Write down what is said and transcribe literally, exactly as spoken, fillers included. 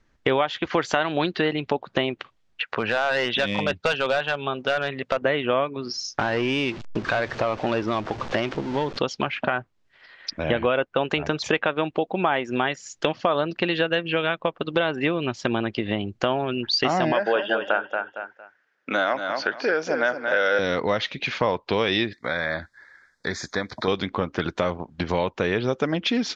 Eu acho que forçaram muito ele em pouco tempo. Tipo, já, ele já Sim. começou a jogar, já mandaram ele pra dez jogos. Aí, um cara que tava com lesão há pouco tempo voltou a se machucar. É, e agora estão tentando se precaver um pouco mais, mas estão falando que ele já deve jogar a Copa do Brasil na semana que vem. Então, eu não sei ah, se é uma é? boa adiantar. Tá, tá, tá. Não, não, com certeza, com certeza né? É, eu acho que o que faltou aí, é, esse tempo todo, enquanto ele estava de volta aí, é exatamente isso.